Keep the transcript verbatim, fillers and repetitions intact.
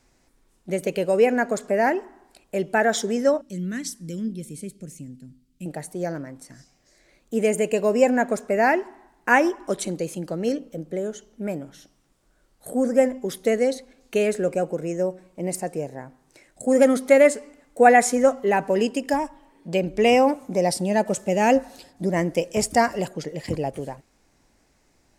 Desde que gobierna Cospedal, el paro ha subido en más de un dieciséis por ciento en Castilla-La Mancha. Y desde que gobierna Cospedal hay ochenta y cinco mil empleos menos. Juzguen ustedes qué es lo que ha ocurrido en esta tierra. Juzguen ustedes cuál ha sido la política de empleo de la señora Cospedal durante esta legislatura.